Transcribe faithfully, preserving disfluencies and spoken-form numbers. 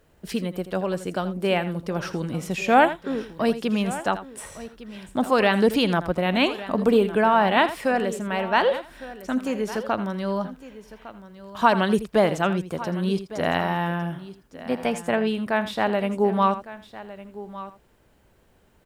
definitivt å holde seg I gang, det er en motivasjon I seg selv, mm. og ikke minst at man får jo endorfiner på trening, og blir gladere, føler seg mer vel, samtidig så kan man jo, har man litt bedre samvittighet til å nyte litt ekstra vin kanskje, eller en god mat.